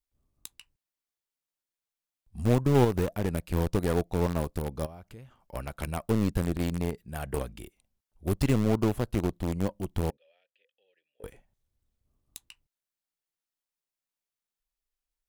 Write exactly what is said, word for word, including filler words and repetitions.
Mũndũ wothe arĩ na kĩhoto gĩa gũkorwo na ũtonga wake ona kana ũnyitanĩri-inĩ na andũ angĩ. Gũtirĩ mũndũ ũbatiĩ gũtunywo ũtonga wake o rĩmwe.